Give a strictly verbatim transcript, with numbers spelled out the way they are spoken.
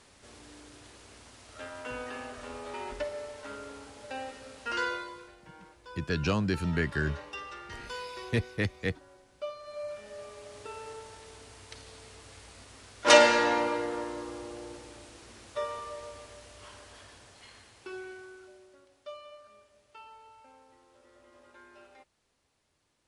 Ite John Diefenbaker.